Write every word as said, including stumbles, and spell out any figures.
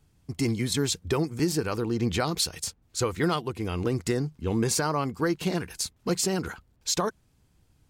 LinkedIn users don't visit other leading job sites. So if you're not looking on LinkedIn, you'll miss out on great candidates like Sandra. Start